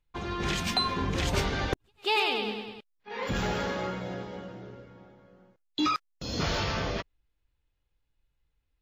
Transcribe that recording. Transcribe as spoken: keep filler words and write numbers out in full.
Game!